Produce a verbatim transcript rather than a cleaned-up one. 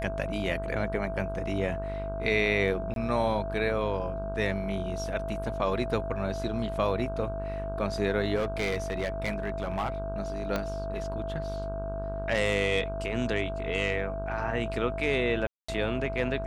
encantaría, créeme que me encantaría. Eh, uno, creo, de mis artistas favoritos, por no decir mi favorito, considero yo que sería Kendrick Lamar. No sé si lo has- escuchas. Eh, Kendrick, eh, ay, creo que la canción de Kendrick